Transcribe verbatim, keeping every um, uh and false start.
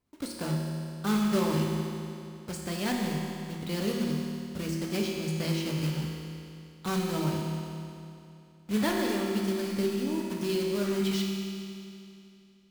Выпуском ongoing. Постоянный, непрерывный, происходящий в настоящее время. Ongoing. Недавно я увидела интервью, где двое мальчишек